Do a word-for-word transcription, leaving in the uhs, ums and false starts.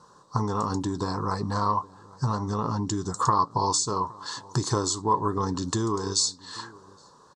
I'm going to undo that right now, and I'm going to undo the crop also, because what we're going to do is